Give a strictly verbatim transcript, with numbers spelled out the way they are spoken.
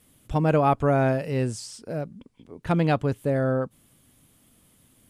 Palmetto Opera is uh, coming up with their